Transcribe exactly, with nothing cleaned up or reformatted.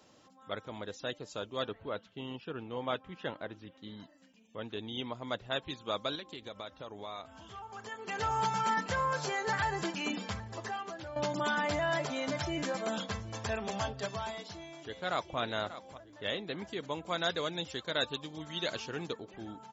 Barkanmu da sake saduwa da ku a cikin shirin noma tushen arziki, wanda ni Muhammad Hafiz Baballe ke gabatarwa. Shekara kwana, yayin da muke ban kwana da wannan shekara ta dubu biyu da ashirin da uku,